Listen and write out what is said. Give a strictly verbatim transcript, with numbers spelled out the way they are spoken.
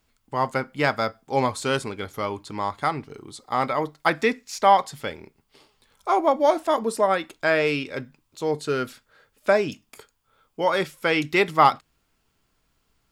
well, they're, yeah, they're almost certainly going to throw to Mark Andrews. And I was, I did start to think, oh, well, what if that was like a, a sort of fake? What if they did that